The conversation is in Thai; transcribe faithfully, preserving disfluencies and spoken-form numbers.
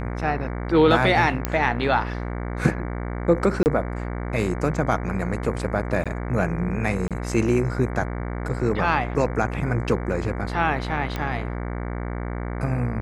ใช่แต่ดูแล้วไปอ่านไปอ่านดีกว่าก็ก็คือแบบไอ้ต้นฉบับมันยังไม่จบใช่ปะแต่เหมือนในซีรีส์ก็คือตัดก็คือแบบรวบรัดให้มันจบเลยใช่ปะใช่ใช่ใช่อืม